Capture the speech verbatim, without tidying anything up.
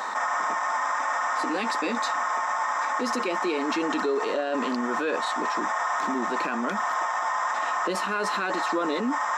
So the next bit is to get the engine to go um, in reverse, which will move the camera. This has had its run in